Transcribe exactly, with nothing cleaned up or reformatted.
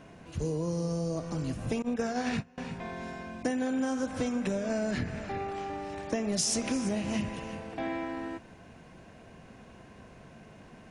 Pull on your finger, then another finger, then your cigarette.